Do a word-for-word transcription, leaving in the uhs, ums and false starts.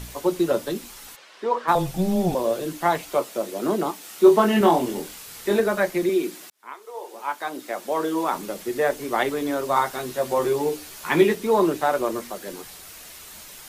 सबैतिर चाहिँ त्यो खालको इन्फ्रास्ट्रक्चर भनौँ न त्यो पनि नहुनु हो। त्यसले गर्दाखेरि हाम्रो आकांक्षा बढ्यो, हाम्रो विद्यार्थी भाइ बहिनीहरूको आकांक्षा बढ्यो, हामीले त्यो अनुसार गर्न सकेनौँ।